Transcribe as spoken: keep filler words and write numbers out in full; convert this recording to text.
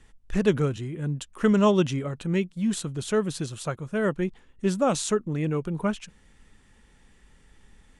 pedagogy and criminology are to make use of the services of psychotherapy is thus certainly an open question.